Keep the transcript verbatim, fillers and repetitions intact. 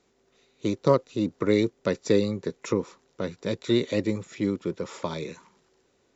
he thought he's brave by saying the truth but he's actually adding fuel to the fire